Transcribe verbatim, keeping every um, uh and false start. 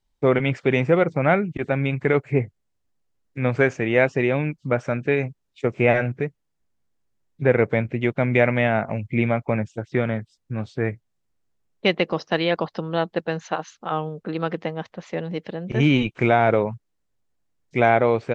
Sobre mi experiencia personal, yo también creo que, no sé, sería, sería un bastante choqueante de repente yo cambiarme a, a un clima con estaciones, no sé. ¿Qué te costaría acostumbrarte, pensás, a un clima que tenga estaciones diferentes? Y claro, claro, o sea,